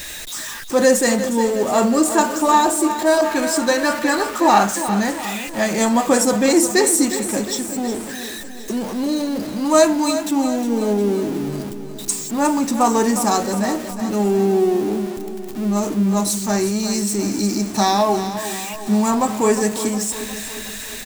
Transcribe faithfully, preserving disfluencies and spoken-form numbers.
Por exemplo, a música clássica, que eu estudei na piano clássico, né? É uma coisa bem específica, tipo, não, não é muito, não é muito valorizada, né? No, no nosso país e, e, e tal. Não é uma coisa que